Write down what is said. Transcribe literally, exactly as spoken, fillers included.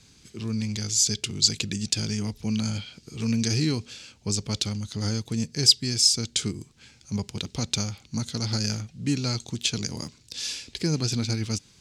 runinga zetu za kidijitali. Iwapo na runinga hiyo, wazapata makala haya kwenye S B S two, ambapo utapata makala haya bila kuchelewa. Tukianza basi na taarifa